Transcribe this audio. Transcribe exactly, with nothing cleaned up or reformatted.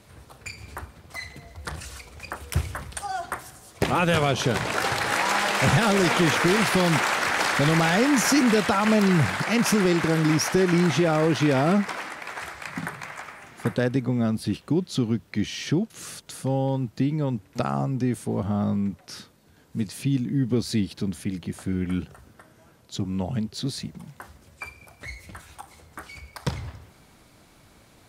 Ah, der war schön. Herrlich gespielt von der Nummer eins in der Damen-Einzelweltrangliste, Li Xiaojia. Verteidigung an sich gut, zurückgeschupft von Ding und dann die Vorhand mit viel Übersicht und viel Gefühl zum neun zu sieben.